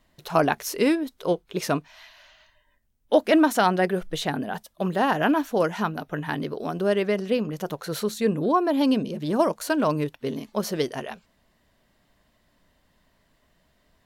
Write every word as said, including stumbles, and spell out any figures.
har lagts ut och liksom och en massa andra grupper känner att om lärarna får hamna på den här nivån, då är det väl rimligt att också socionomer hänger med. Vi har också en lång utbildning och så vidare.